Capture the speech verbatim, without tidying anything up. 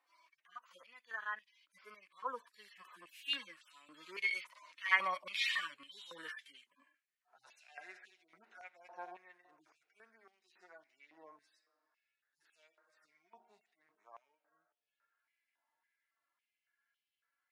Papa erinnerte daran, dass in den Paulusbriefen von vielen Frauen die Rede ist, die eine entscheidende Rolle spielten. Als eifrige Mitarbeiterinnen in der Verkündigung des Evangeliums zeigten sie mutig den Glauben